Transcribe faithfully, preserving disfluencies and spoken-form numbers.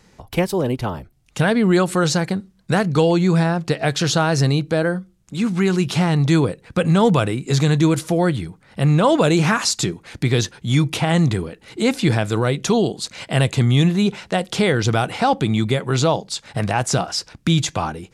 Cancel anytime. Can I be real for a second? That goal you have to exercise and eat better, you really can do it. But nobody is going to do it for you. And nobody has to, because you can do it if you have the right tools and a community that cares about helping you get results. And that's us, Beachbody.